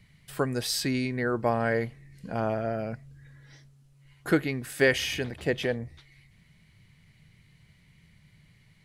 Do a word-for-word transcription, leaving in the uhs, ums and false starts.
from the sea nearby, uh, cooking fish in the kitchen.